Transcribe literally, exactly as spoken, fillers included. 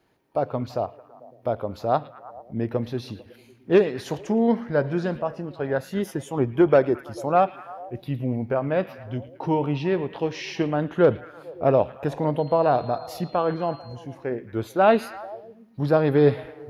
Pas comme ça, pas comme ça, mais comme ceci. Et surtout, la deuxième partie de notre exercice, ce sont les deux baguettes qui sont là et qui vont vous permettre de corriger votre chemin de club. Alors, qu'est-ce qu'on entend par là? Bah, si par exemple, vous souffrez de slice, vous arrivez